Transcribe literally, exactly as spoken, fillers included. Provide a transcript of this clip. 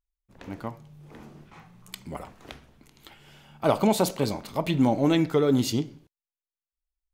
D'accord? Voilà. Alors, comment ça se présente? Rapidement, on a une colonne ici.